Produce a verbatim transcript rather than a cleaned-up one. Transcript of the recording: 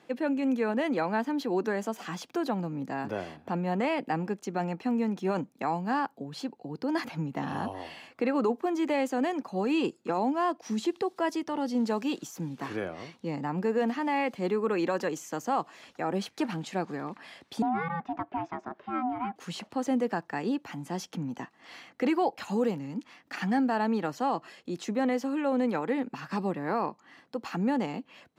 평균 기온은 영하 삼십오 도에서 사십 도 정도입니다. 네. 반면에 남극 지방의 평균 기온 영하 오십오 도나 됩니다. 아. 그리고 높은 지대에서는 거의 영하 구십 도까지 떨어진 적이 있습니다. 그래요? 예, 남극은 하나의 대륙으로 이뤄져 있어서 열을 쉽게 방출하고요. 빙하로 뒤덮여있어서 태양열을 구십 퍼센트 가까이 반사시킵니다. 그리고 겨울에는 강한 바람이 일어서 이 주변에서 흘러오는 열을 막아버려요. 또 반면에